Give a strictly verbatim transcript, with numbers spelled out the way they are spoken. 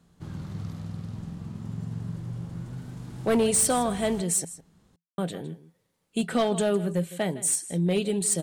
When he saw Henderson in the garden, he called over the fence and made himself